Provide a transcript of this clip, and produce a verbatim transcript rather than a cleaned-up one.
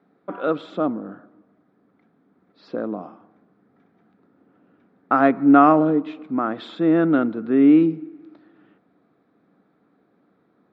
of summer, Selah. I acknowledged my sin unto thee,